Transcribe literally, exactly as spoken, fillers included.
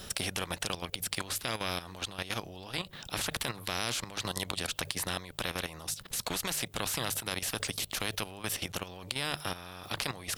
hydrometeorologický ústav a možno aj jeho úlohy, avšak ten váš možno nebude až taký známy pre verejnosť. Skúsme si prosím vás teda vysvetliť, čo je to vôbec hydrológia a akému výskumu